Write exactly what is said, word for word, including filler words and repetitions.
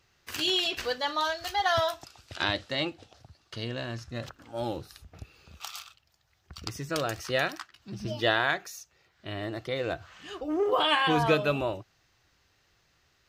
E put them all in the middle. I think Kayla has got most. This is Alexia. This mm-hmm. is Jax and Kayla. Wow! Who's got the most?